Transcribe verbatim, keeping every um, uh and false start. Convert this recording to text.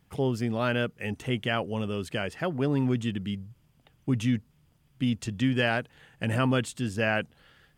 closing lineup and take out one of those guys? How willing would you to be would you be to do that, and how much does that